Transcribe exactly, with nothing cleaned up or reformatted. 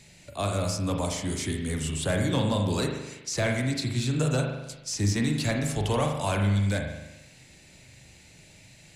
aslında başlıyor şey mevzu sergin, ondan dolayı serginin çıkışında da Sezen'in kendi fotoğraf albümünden